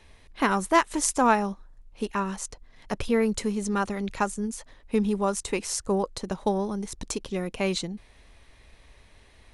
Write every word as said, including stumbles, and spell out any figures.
"How's that for style?" he asked, appearing to his mother and cousins, whom he was to escort to the hall on this particular occasion.